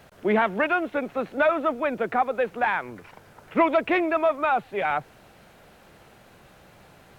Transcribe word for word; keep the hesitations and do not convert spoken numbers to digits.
we have ridden since the snows of winter covered this land, through the kingdom of Mercia.